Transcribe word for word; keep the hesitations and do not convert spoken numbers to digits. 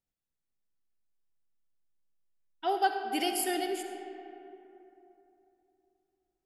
Ama bak direkt söylemiş.